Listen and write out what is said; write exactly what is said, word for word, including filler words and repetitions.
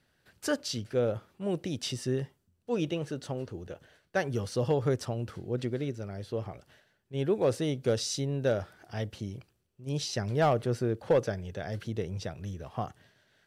这几个目的其实不一定是冲突的，但有时候会冲突。我举个例子来说好了，你如果是一个新的 I P， 你想要就是扩展你的 I P 的影响力的话，